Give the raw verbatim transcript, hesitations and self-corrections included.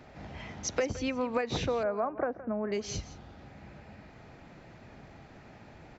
Спасибо большое, вам проснулись.